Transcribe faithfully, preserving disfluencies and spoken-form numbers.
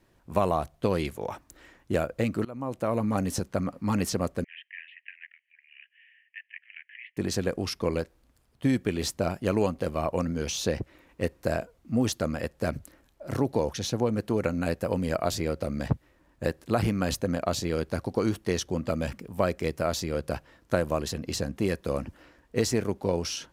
valaa toivoa. Ja en kyllä malta olla mainitsematta myöskään sitä näkökulmaa, että kyllä kristilliselle uskolle tyypillistä ja luontevaa on myös se, että muistamme, että rukouksessa voimme tuoda näitä omia asioitamme, että lähimmäistämme asioita, koko yhteiskuntamme vaikeita asioita taivaallisen Isän tietoon. Esirukous,